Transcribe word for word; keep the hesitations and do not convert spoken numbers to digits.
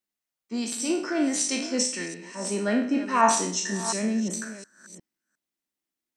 The synchronistic history has a lengthy passage concerning his